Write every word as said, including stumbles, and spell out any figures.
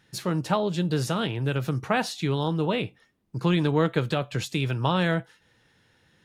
for intelligent design that have impressed you along the way, including the work of Doctor Stephen Meyer,